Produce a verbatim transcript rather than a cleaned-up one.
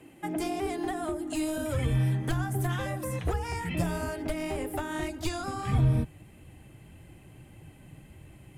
I didn't know you. Lost times, where gone they find you?